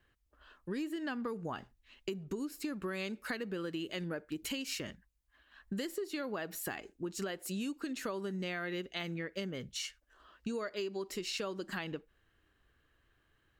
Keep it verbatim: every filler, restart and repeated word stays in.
Reason number one, it boosts your brand credibility and reputation. This is your website, which lets you control the narrative and your image. You are able to show the kind of